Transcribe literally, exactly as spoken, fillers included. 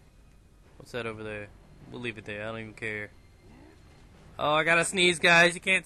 What's that over there? We'll leave it there. I don't even care. Oh, I gotta sneeze, guys. You can't